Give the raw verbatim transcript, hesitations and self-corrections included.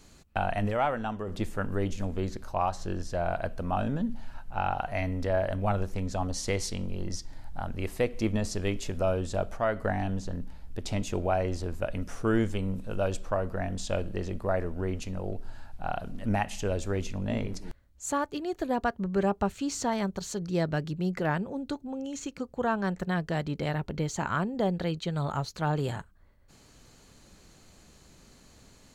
Uh, and there are a number of different regional visa classes uh, at the moment, uh, and, uh, and one of the things I'm assessing is um, the effectiveness of each of those uh, programs and potential ways of uh, improving those programs so that there's a greater regional uh, match to those regional needs. Saat ini terdapat beberapa visa yang tersedia bagi migran untuk mengisi kekurangan tenaga di daerah pedesaan dan regional Australia.